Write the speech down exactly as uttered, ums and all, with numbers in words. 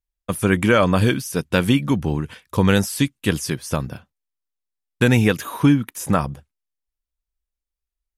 För det gröna huset där Viggo bor kommer en cykel susande. Den är helt sjukt snabb.